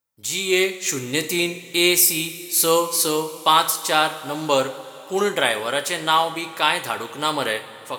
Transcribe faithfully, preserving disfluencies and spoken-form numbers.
जी ए शुन्य तीन ए सी स स पांच चार नंबर पूण ड्रायव्हराचें नांव बी कांय धाडूंक ना मरे फक